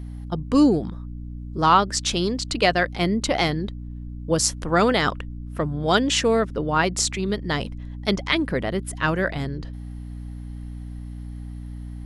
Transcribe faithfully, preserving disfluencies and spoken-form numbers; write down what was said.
A boom, logs chained together end to end, was thrown out from one shore of the wide stream at night and anchored at its outer end.